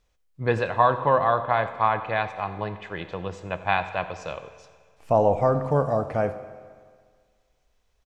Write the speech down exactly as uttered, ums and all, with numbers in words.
Visit Hardcore Archive Podcast on Linktree to listen to past episodes. Follow Hardcore Archive